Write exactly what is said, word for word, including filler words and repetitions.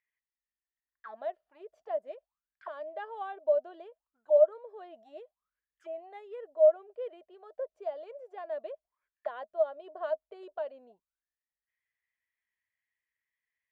আমার ফ্রিজটা যে ঠান্ডা হওয়ার বদলে গরম হয়ে গিয়ে চেন্নাইয়ের গরমকে রীতিমতো চ্যালেঞ্জ জানাবে তা তো আমি ভাবতেই পারিনি।